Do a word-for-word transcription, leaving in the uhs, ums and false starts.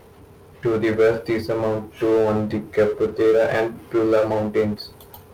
To the west, these amount to on the Capoterra and Pulla mountains.